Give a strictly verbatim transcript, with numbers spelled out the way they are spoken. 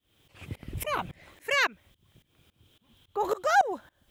Fram, fram! Go, go, go!